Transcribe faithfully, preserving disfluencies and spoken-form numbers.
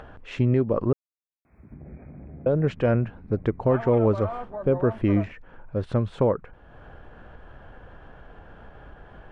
She knew but little. I understand that the cordial was a febrifuge of some sort.